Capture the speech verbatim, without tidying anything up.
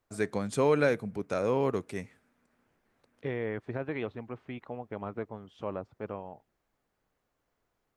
¿De consola, de computador o qué? Eh, fíjate que yo siempre fui como que más de consolas, pero